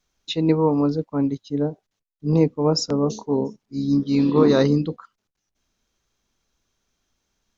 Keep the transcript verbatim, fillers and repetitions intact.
gice nibo bamaze kwandikira Inteko basaba ko iyi ngingo yahinduka